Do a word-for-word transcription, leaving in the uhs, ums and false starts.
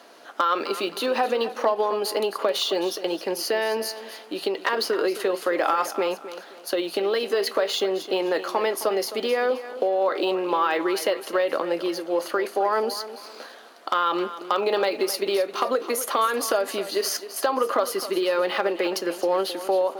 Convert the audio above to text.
Um, if you do have any problems, any questions, any concerns, you can absolutely feel free to ask me. So you can leave those questions in the comments on this video or in my reset thread on the Gears of War three forums. Um, I'm going to make this video public this time, so if you've just stumbled across this video and haven't been to the forums before,